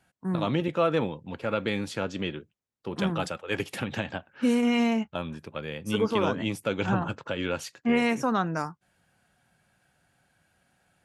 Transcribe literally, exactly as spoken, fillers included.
なんかアメリカでももうキャラ弁し始める父ちゃん母ちゃんと出てきたみたいな感じとかで、人気のインスタグラマーとかいるらしくて。へえ、そうなんだ。